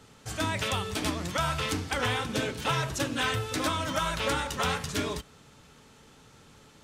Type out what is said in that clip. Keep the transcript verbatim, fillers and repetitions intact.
Strikes one, we're gonna rock around the clock tonight. We're gonna rock, rock, rock till